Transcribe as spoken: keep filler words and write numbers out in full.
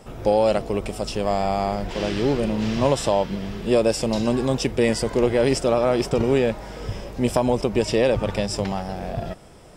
Un po' era quello che faceva con la Juve, non, non lo so, io adesso non, non, non ci penso, quello che ha visto l'avrà visto lui e mi fa molto piacere perché insomma... È...